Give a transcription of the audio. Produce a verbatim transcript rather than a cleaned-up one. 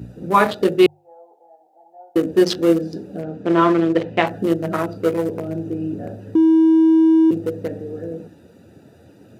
watched the video and, and know that this was a phenomenon that happened in the hospital on the uh, February.